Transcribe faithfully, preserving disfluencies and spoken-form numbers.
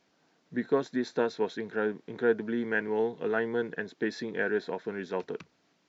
because this task was incredibly manual alignment and spacing errors often resulted